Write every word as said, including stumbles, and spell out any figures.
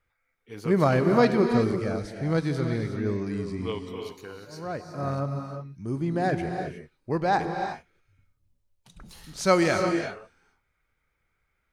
is we might we might do a cozy cast. We might do something like real easy. A little cozy cast. All right. Um, movie magic. We're back. So yeah. So, yeah.